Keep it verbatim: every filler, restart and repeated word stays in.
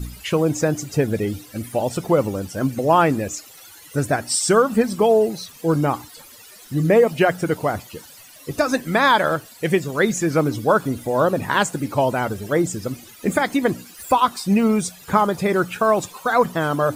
insensitivity and false equivalence and blindness, does that serve his goals or not? You may object to the question. It doesn't matter if his racism is working for him. It has to be called out as racism. In fact, even Fox News commentator Charles Krauthammer